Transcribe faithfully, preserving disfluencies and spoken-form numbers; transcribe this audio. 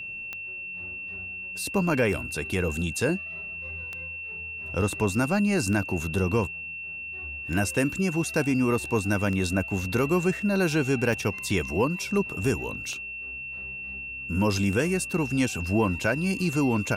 Wspomagające kierownicę. Rozpoznawanie znaków drogowych. Następnie w ustawieniu rozpoznawanie znaków drogowych należy wybrać opcję Włącz lub Wyłącz. Możliwe jest również włączanie i wyłączanie